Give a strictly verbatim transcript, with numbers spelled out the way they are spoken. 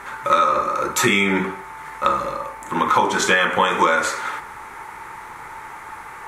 uh, a team uh, from a coaching standpoint who has